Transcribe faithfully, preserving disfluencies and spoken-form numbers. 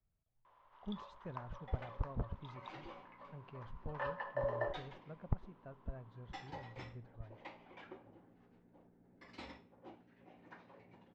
Consistirà a superar proves físiques en què es pose de manifest la capacitat per a exercir el lloc de treball.